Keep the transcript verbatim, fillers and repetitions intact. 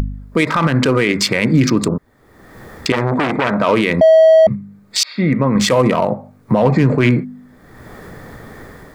为他们这位前艺术总监桂冠导演、戏梦逍遥、毛俊辉